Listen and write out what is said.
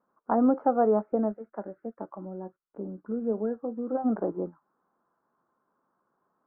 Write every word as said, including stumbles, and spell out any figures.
Hay muchas variaciones de esta receta, como la que incluye huevo duro en relleno.